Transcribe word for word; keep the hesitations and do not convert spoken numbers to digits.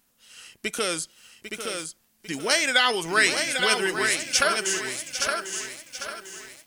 Because because the way that I was raised, whether it was church, church, church.